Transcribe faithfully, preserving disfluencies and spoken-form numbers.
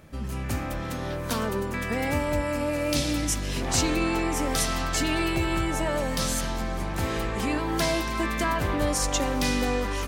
I will praise Jesus, Jesus. You make the darkness tremble.